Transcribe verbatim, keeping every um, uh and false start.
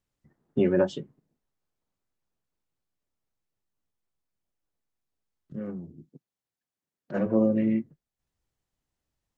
有名だし。うん。なるほどね。